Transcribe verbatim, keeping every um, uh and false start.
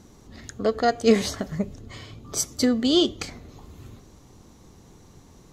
Look at yourself. It's too big.